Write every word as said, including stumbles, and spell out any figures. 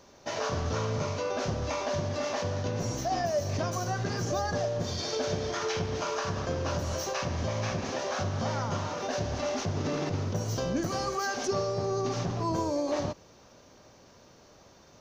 Hey, come on everybody. Ah.